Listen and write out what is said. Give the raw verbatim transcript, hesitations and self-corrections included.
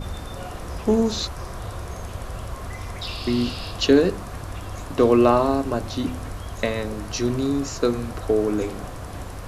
Who's Richard, Dollah Majid and Junie Sng Poh Leng.